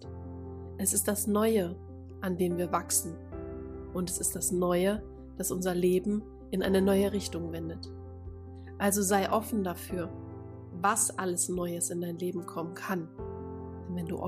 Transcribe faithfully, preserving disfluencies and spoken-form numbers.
Es ist das Neue, an dem wir wachsen. Und es ist das Neue, das unser Leben in eine neue Richtung wendet. Also sei offen dafür, was alles Neues in dein Leben kommen kann. Denn wenn du